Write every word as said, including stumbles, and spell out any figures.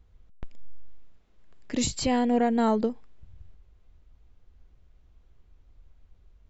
криштиану роналду